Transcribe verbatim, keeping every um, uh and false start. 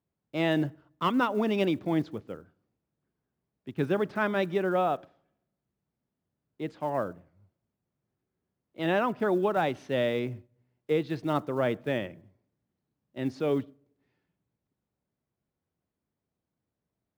And I'm not winning any points with her. Because every time I get her up, it's hard. And I don't care what I say, it's just not the right thing. And so